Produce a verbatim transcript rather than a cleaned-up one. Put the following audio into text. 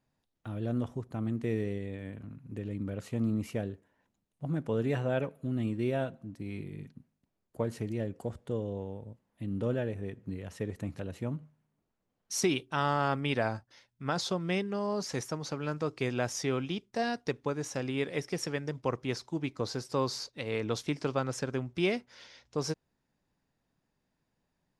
Hablando justamente de, de la inversión inicial, ¿vos me podrías dar una idea de cuál sería el costo en dólares de, de hacer esta instalación? Sí, ah, mira, más o menos estamos hablando que la ceolita te puede salir, es que se venden por pies cúbicos, estos, eh, los filtros van a ser de un pie, entonces